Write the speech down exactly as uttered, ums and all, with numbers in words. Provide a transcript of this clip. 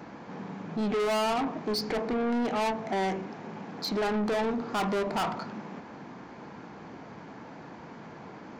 Eudora is dropping me off at Chelandong Harbour Park.